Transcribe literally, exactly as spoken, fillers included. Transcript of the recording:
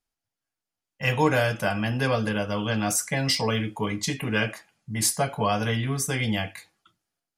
Hegora eta mendebaldera dauden azken solairuko itxiturak, bistako adreiluz eginak.